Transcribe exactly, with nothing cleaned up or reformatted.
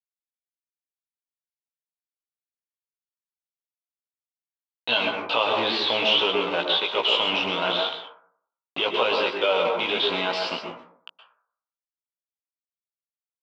Yani tahlil sonuçlarını ver, check-up sonucunu ver. Yapay zeka ilacını yazsın.